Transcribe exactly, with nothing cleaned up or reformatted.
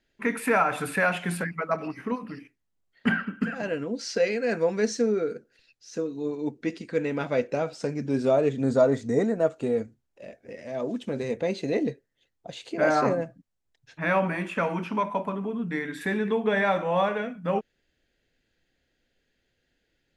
O que que você acha? Você acha que isso aí vai dar bons frutos? Cara, não sei, né? Vamos ver se o, se o, o pique que o Neymar vai estar, sangue dos olhos, nos olhos dele, né? Porque é, é a última, de repente, dele? Acho que vai ser, É, né? realmente é a última Copa do Mundo dele. Se ele não ganhar agora, não